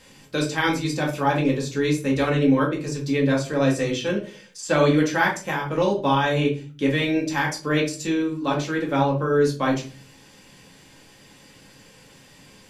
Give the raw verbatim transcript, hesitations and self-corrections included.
Those towns used to have thriving industries. They don't anymore because of deindustrialization. So you attract capital by giving tax breaks to luxury developers, by